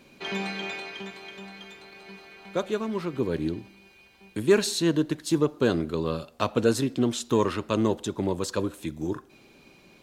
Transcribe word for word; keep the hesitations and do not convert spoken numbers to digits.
Как я вам уже говорил, версия детектива Пенгола о подозрительном стороже паноптикума восковых фигур